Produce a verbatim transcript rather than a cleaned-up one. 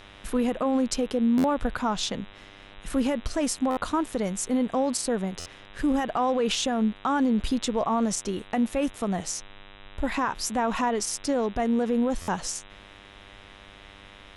If we had only taken more precaution, if we had placed more confidence in an old servant who had always shown unimpeachable honesty and faithfulness, perhaps thou hadst still been living with us.